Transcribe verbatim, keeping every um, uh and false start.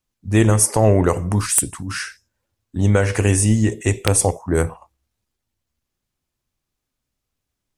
Dès l'instant où leurs bouches se touchent, l'image grésille et passe en couleur.